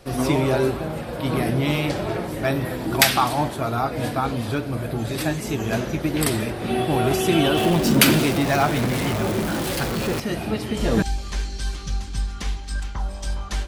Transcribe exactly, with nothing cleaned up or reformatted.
Céréales qui gagnait, ben, grands-parents tout à l'heure, qui parlent, nous autres, nous avons fait une céréale qui peut dérouler. Bon, les céréales continuent d'aider dans l'avenir. C'est spécial.